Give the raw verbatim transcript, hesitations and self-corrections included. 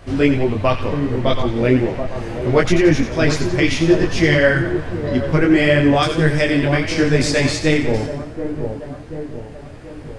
lingual to buccal, or buccal to lingual. And what you do is you place the patient in the chair, you put them in, lock their head in to make sure they stay stable.